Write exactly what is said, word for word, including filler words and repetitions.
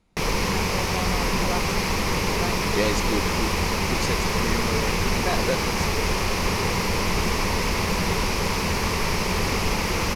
Yeah, it's good. Good, good sense of humor. Yeah, definitely.